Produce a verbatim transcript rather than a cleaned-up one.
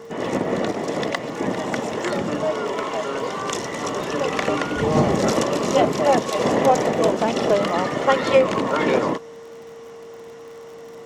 Yeah, perfect. Wonderful. Thanks very much. Thank you.